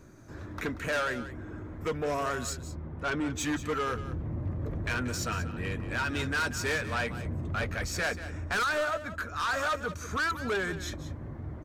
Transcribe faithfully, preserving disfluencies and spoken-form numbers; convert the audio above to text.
comparing the Mars, I mean Jupiter, and the sun. It, I mean, that's it. Like, like I said, and I have the, I have the privilege